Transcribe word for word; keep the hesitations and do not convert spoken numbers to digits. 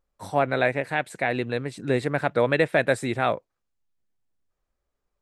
คอนอะไรคล้ายๆสกายริมเลยไม่เลยใช่ไหมครับแต่ว่าไม่ได้แฟนตาซีเท่า